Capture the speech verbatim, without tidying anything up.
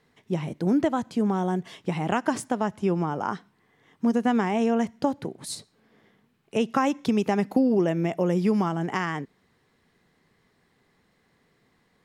Ja he tuntevat Jumalan ja he rakastavat Jumalaa. Mutta tämä ei ole totuus. Ei kaikki, mitä me kuulemme, ole Jumalan ääntä.